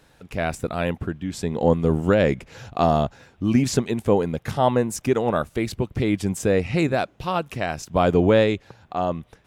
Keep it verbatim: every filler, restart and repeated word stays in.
podcast that I am producing on the reg. Uh, leave some info in the comments. Get on our Facebook page and say, hey, that podcast, by the way. Um,